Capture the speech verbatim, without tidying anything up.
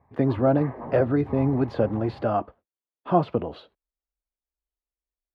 things running, everything would suddenly stop. Hospitals,